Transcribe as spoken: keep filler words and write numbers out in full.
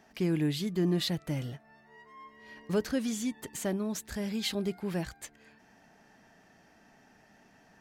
archéologie de Neuchâtel. Votre visite s'annonce très riche en découvertes.